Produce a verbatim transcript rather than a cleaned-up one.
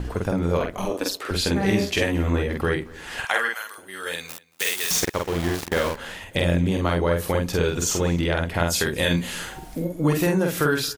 with them. They're like, oh, this person is genuinely a great. I remember we were in Vegas a couple of years ago, and me and my wife went to the Celine Dion concert, and within the first